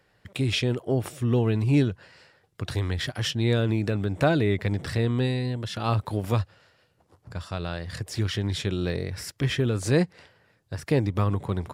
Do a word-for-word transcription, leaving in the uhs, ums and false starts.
Vacation of Lauryn Hill. פותחים שעה שנייה, אני עידן בן טל, כאן איתכם בשעה הקרובה, ככה לחצי השני של הספיישל הזה. אז כן, דיברנו קודם